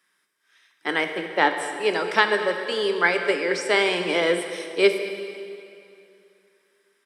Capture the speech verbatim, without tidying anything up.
And I think that's, you know, kind of the theme, right, that you're saying is if